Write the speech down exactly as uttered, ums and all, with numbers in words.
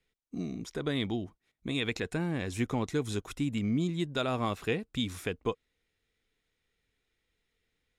Hum, c'était bien beau. Mais avec le temps, ce vieux compte-là vous a coûté des milliers de dollars en frais, puis vous ne faites pas